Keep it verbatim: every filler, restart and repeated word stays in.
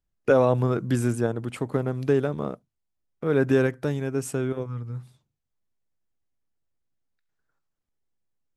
Devamını biziz yani, bu çok önemli değil ama öyle diyerekten yine de seviyorlardı.